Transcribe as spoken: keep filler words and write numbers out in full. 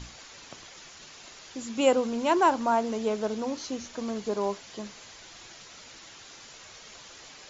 сбер у меня нормально я вернулся из командировки